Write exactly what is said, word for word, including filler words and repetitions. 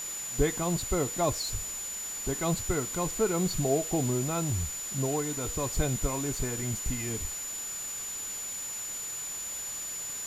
Det kan spøkas. Det kan spøkas for de små kommunene nå i disse sentraliseringstider.